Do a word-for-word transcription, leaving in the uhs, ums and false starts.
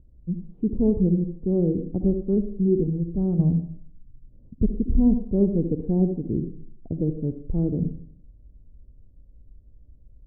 She told him the story of her first meeting with Donald, but she passed over the tragedy of their first parting.